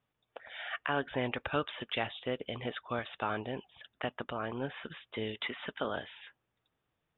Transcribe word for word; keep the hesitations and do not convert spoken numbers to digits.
Alexander Pope suggested in his correspondence that the blindness was due to syphilis.